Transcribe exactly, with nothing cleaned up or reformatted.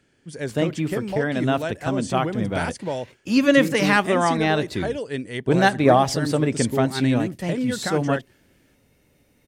As Thank Coach you Kim for caring Mulkey, enough to come L S U and talk to me about it. Even if they have the wrong attitude. Wouldn't that be awesome? Somebody confronts you and you're like, thank you so much.